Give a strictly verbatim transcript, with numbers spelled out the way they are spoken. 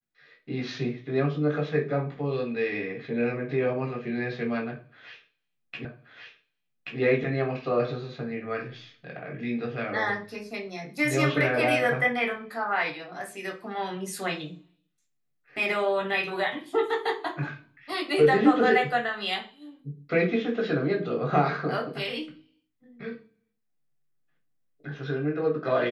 Y sí, teníamos una casa de campo donde generalmente íbamos los fines de semana y ahí teníamos todos esos animales, ah, lindos la verdad. Ah, qué genial. Yo Teníamos siempre he una querido granja. tener un caballo, ha sido como mi sueño, pero no hay lugar, ni Pero tienes, tampoco la estaci- economía. pero ahí tienes estacionamiento. Ok. Estacionamiento con tu caballo.